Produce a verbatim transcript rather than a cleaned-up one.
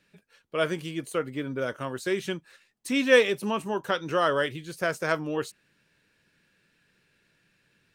but I think he could start to get into that conversation. T J, it's much more cut and dry, right? He just has to have more